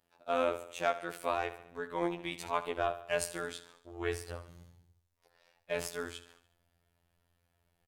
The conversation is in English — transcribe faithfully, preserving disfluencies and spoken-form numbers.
of chapter five, we're going to be talking about Esther's wisdom. Esther's